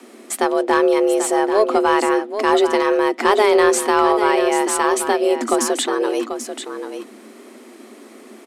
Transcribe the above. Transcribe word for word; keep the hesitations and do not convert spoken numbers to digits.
Stavo Damjan iz Vukovara, kažite nam kada je nastao ovaj sastav i tko su članovi?